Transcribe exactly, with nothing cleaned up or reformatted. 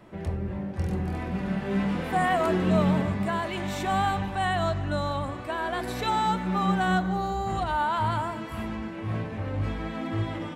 ועוד לא קל לנשום ועוד לא קל לחשוב מול הרוח